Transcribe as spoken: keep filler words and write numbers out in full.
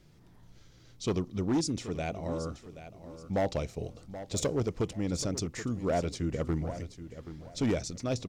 So the the reasons for that are multifold. To start with, it puts me in a sense of true gratitude every morning. So yes, it's nice to